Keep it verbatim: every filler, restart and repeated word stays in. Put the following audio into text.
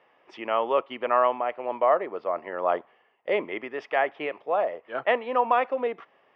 You know, look, even our own Michael Lombardi was on here like, hey, maybe this guy can't play. Yeah. And, you know, Michael made